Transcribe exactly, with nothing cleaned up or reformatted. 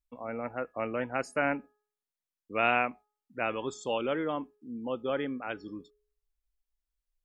آنلاین هستند و در واقع سوالی رو ما داریم از روز